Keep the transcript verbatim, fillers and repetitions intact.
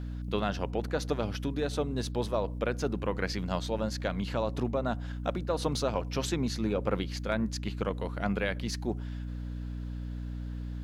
Do nášho podcastového štúdia som dnes pozval predsedu Progresívneho Slovenska Michala Trubana a pýtal som sa ho, čo si myslí o prvých stranických krokoch Andreja Kisku.